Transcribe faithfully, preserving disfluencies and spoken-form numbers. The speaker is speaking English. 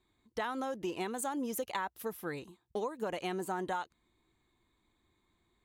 Download the Amazon Music app for free or go to amazon dot com.